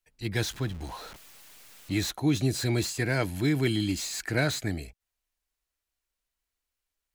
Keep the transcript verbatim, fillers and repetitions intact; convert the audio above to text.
и Господь Бог. Из кузницы мастера вывалились с красными,